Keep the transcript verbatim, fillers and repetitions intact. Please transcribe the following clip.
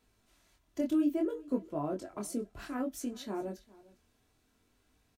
Dydw i ddim yn gwybod os yw pawb sy'n siarad